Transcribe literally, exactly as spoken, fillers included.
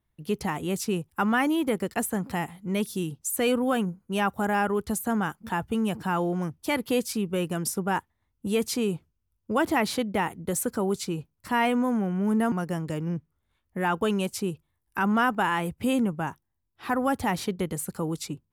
Gita ya ce, amma ni daga ƙasanka nake sai ruwan ya kwararo ta sama kafin ya kawo min. Kyarkeci bai gamsu ba, ya ce, wata shidda da suka wuce ka yi min mummunan maganganu. Ragon ya ce, amma ba a haife ni ba har wata shidda da suka wuce.